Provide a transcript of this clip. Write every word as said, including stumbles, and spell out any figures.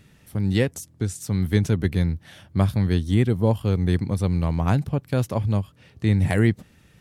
Von jetzt bis zum Winterbeginn machen wir jede Woche neben unserem normalen Podcast auch noch den Harry